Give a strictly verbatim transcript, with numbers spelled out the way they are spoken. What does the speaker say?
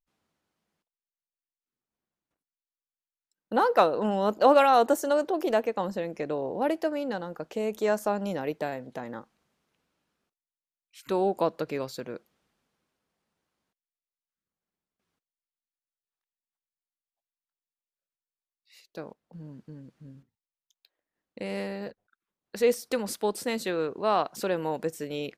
なんか、うん、わわからん、私の時だけかもしれんけど、割とみんななんかケーキ屋さんになりたいみたいな人多かった気がする。人、うんうんうん。えー、えでもスポーツ選手はそれも別に